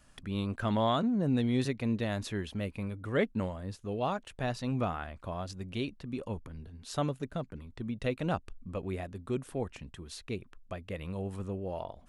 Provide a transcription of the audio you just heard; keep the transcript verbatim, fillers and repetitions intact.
being come on, and the music and dancers making a great noise, the watch passing by caused the gate to be opened and some of the company to be taken up, but we had the good fortune to escape by getting over the wall.